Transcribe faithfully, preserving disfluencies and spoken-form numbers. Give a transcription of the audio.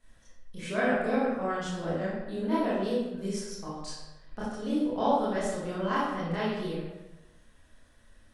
If you're a girl in orange weather, you never leave this spot, but live all the rest of your life and die here.